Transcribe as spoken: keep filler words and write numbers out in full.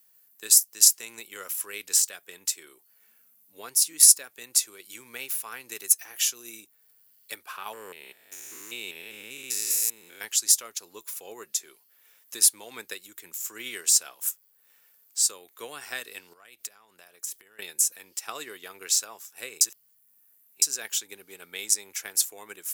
this this thing that you're afraid to step into. Once you step into it, you may find that it's actually empowering. Actually start to look forward to this moment that you can free yourself. So go ahead and write down that experience and tell your younger self, hey, this is actually going to be an amazing, transformative